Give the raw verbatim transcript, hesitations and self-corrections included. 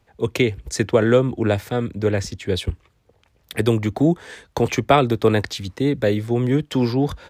Ok, c'est toi l'homme ou la femme de la situation. Et donc du coup, quand tu parles de ton activité, bah, il vaut mieux toujours